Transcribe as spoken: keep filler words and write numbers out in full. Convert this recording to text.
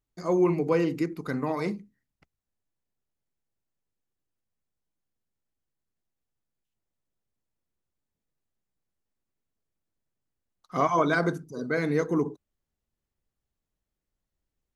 اول موبايل جبته كان نوعه ايه؟ اه، لعبة التعبان ياكل الك-